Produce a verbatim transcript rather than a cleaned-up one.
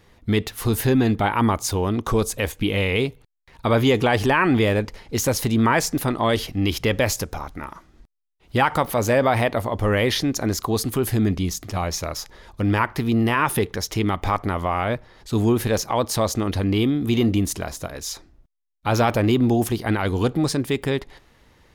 mit Fulfillment bei Amazon, kurz F B A. Aber wie ihr gleich lernen werdet, ist das für die meisten von euch nicht der beste Partner. Jakob war selber Head of Operations eines großen Fulfillment-Dienstleisters und merkte, wie nervig das Thema Partnerwahl sowohl für das outsourcende Unternehmen wie den Dienstleister ist. Also hat er nebenberuflich einen Algorithmus entwickelt,